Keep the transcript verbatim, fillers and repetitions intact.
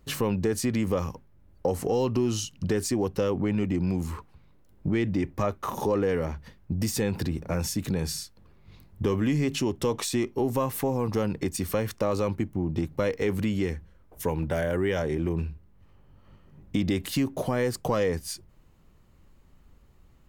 from dirty river of all those dirty water wey no dey move, wey dey pack cholera, dysentery and sickness. W H O talk say over four hundred eighty-five thousand people dey kpai every year from diarrhea alone. E dey kill quiet quiet